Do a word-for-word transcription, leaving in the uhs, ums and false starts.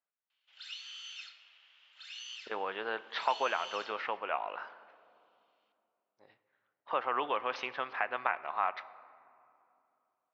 对，我觉得超过两周就受不了了。或者说，如果说行程排得满的话，